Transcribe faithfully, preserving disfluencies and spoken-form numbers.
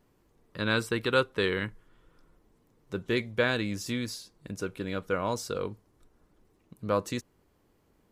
And as they get up there, the big baddie, Zeus, ends up getting up there also. Bautista